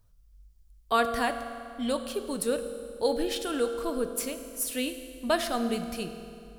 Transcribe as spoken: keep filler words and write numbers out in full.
অর্থাৎ লক্ষ্মী পুজোর অভীষ্ট লক্ষ্য হচ্ছে শ্রী বা সমৃদ্ধি।